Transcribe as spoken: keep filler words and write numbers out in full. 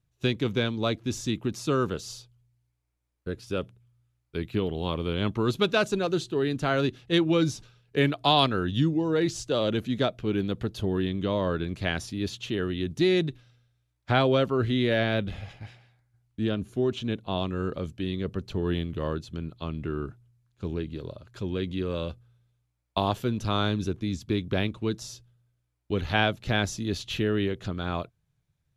Think of them like the Secret Service, except they killed a lot of the emperors. But that's another story entirely. It was an honor. You were a stud if you got put in the Praetorian Guard, and Cassius Chaerea did. However, he had the unfortunate honor of being a Praetorian Guardsman under Caligula. Caligula, oftentimes at these big banquets, would have Cassius Chaerea come out